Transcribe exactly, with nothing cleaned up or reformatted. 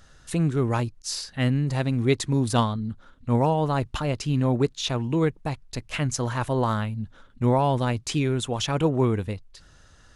Finger writes, and having writ moves on, nor all thy piety nor wit shall lure it back to cancel half a line, nor all thy tears wash out a word of it.